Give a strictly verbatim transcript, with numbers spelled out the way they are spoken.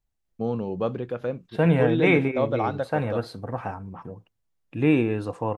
وكمون وبابريكا، فاهم؟ ثانية، كل ليه اللي في ليه التوابل ليه عندك ثانية حطها. بس بالراحة يا عم محمود. ليه زفارة؟